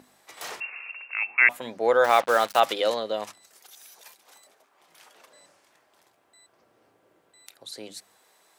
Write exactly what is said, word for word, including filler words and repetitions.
From Border Hopper on top of yellow, though. We'll see. Just